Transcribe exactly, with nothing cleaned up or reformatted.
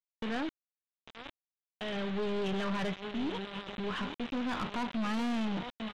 ولو هرستيه وحطيت هنا قطعت معاه